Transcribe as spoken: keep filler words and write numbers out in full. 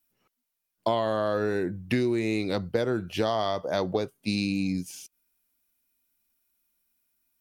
are doing a better job at what these